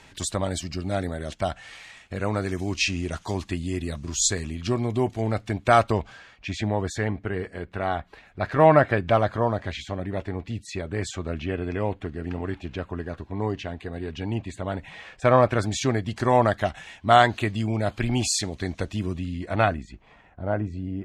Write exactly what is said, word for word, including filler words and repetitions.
stamane sui giornali, ma in realtà era una delle voci raccolte ieri a Bruxelles. Il giorno dopo un attentato ci si muove sempre eh, tra la cronaca e dalla cronaca ci sono arrivate notizie adesso dal G R delle otto. Il Gavino Moretti è già collegato con noi, c'è anche Maria Gianniti. Stamane sarà una trasmissione di cronaca ma anche di un primissimo tentativo di analisi. Analisi